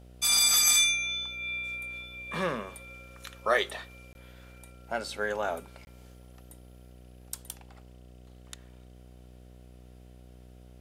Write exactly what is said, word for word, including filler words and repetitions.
Right. That is very loud.